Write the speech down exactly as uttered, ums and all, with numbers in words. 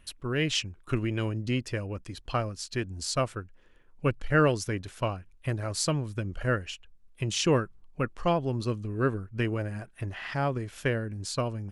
inspiration could we know in detail what these pilots did and suffered, what perils they defied, and how some of them perished. In short, what problems of the river they went at and how they fared in solving them.